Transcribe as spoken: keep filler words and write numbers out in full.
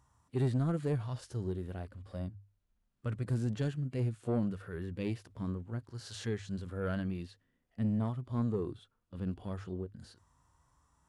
It is not of their hostility that I complain, but because the judgment they have formed of her is based upon the reckless assertions of her enemies, and not upon those of impartial witnesses.